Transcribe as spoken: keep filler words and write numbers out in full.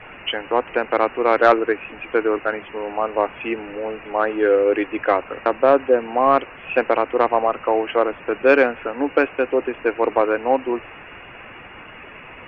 accentuat, temperatura real resimțită de organismul uman va fi mult mai ridicată. Abia de marți, temperatura va marca o ușoară scădere, însă nu peste tot, este vorba de nodul